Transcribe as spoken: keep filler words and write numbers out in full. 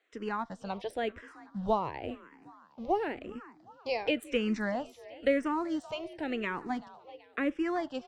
to the office, and I'm just like, why? Why? Yeah. It's dangerous. There's all these things coming out. Like, I feel like if